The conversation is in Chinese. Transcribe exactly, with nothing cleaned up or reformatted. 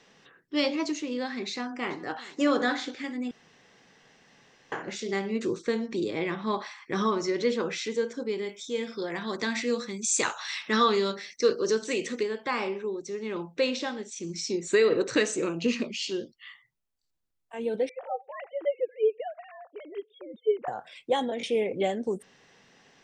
对，它就是一个很伤感的，因为我当时看的那个讲的是男女主分别，然后然后我觉得这首诗就特别的贴合，然后我当时又很小，然后我就就我就自己特别的带入，就是那种悲伤的情绪，所以我就特喜欢这首诗。啊，有的时候画真的是可以表达人的情绪的，要么是人不